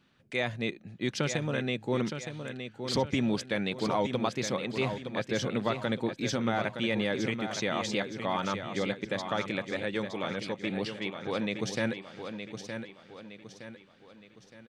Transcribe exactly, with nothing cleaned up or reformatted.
Niin yksi on semmoinen niin kuin sopimusten niin kuin automatisointi, että jos on vaikka niin kuin iso määrä pieniä yrityksiä asiakkaana, joille pitäisi kaikille tehdä jonkunlainen sopimus riippuen niin kuin sen